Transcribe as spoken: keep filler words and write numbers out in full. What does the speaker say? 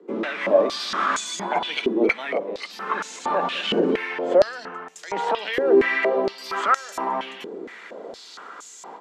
Sir, are you still here? Sir?